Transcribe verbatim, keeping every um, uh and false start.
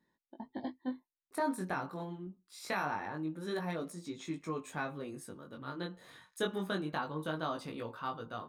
这样子打工下来啊，你不是还有自己去做 traveling 什么的吗？那这部分你打工赚到的钱有 cover 到